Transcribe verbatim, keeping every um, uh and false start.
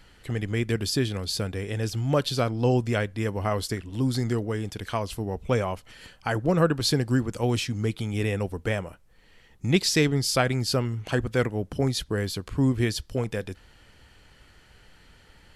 Committee made their decision on Sunday, and as much as I loathe the idea of Ohio State losing their way into the college football playoff, I one hundred percent agree with O S U making it in over Bama. Nick Saban citing some hypothetical point spreads to prove his point that the